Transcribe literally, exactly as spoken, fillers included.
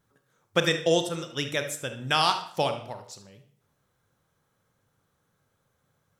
but then ultimately gets the not fun parts of me.